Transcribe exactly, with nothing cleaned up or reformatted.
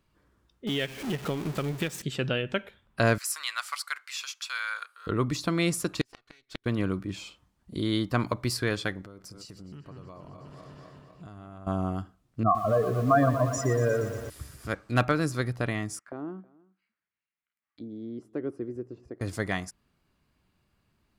I jak, jaką tam gwiazdki się daje, tak? E, wiesz co, nie, na Foursquare piszesz, czy lubisz to miejsce, czy, czy go nie lubisz. I tam opisujesz jakby, co ci się w nim podobało. E, no, ale mają opcję... We, na pewno jest wegetariańska i z tego co widzę też jest jakaś wegańska.